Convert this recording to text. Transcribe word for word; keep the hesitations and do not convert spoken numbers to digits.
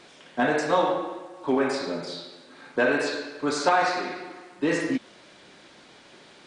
And it's no coincidence that it's precisely this